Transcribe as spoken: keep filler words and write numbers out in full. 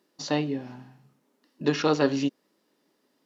conseils euh, de choses à visiter.